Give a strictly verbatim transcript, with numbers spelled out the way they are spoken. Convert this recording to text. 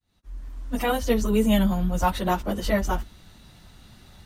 McAllister's Louisiana home was auctioned off by the sheriff's office.